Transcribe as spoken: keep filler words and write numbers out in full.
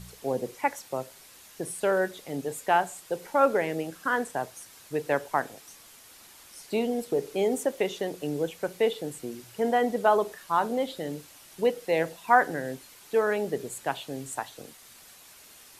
or the textbook to search and discuss the programming concepts with their partners. Students with insufficient English proficiency can then develop cognition with their partners during the discussion session.